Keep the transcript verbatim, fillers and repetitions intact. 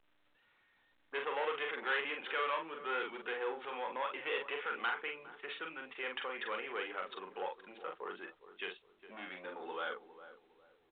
there's a lot of different gradients going on with the with the hills and whatnot. Is it a different mapping system than T M twenty twenty where you have sort of blocks and stuff, or is it just moving them all about?